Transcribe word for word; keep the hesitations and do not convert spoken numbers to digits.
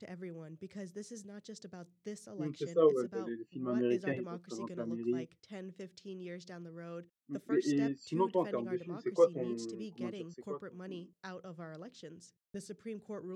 to everyone, because this is not just about this Donc c'est election. ça, It's ouais, t'as about les films what is our américains, ils democracy représentent going to look l'Amérique. like ten, fifteen years down the road. The Donc, first et, step et sinon, to toi, en defending termes our de film, c'est quoi democracy needs to ton, be comment dire, getting c'est quoi corporate ton, money out of our elections. The Supreme Court